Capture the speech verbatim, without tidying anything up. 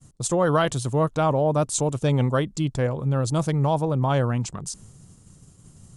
The story writers have worked out all that sort of thing in great detail, and there is nothing novel in my arrangements.